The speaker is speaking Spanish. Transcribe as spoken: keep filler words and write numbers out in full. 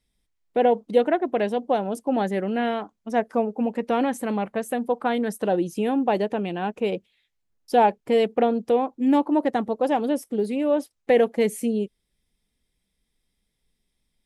Pero yo creo que por eso podemos como hacer una, o sea, como, como que toda nuestra marca está enfocada y nuestra visión vaya también a que, o sea, que de pronto, no como que tampoco seamos exclusivos, pero que sí